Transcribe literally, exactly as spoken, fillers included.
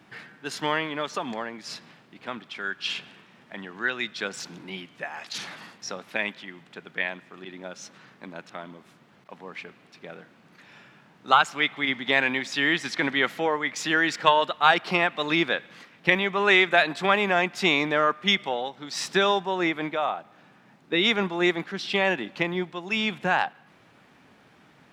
This morning, you know, some mornings you come to church and you really just need that. So thank you to the band for leading us in that time of, of worship together. Last week we began a new series. It's going to be a four-week series called I Can't Believe It. Can you believe that in twenty nineteen there are people who still believe in God? They even believe in Christianity. Can you believe that?